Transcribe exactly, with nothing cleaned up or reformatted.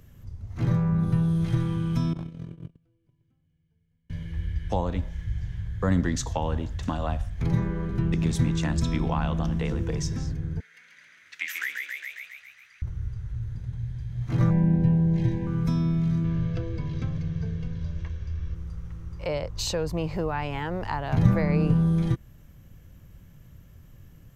Quality. Burning brings quality to my life. It gives me a chance to be wild on a daily basis. To be free. It shows me who I am at a very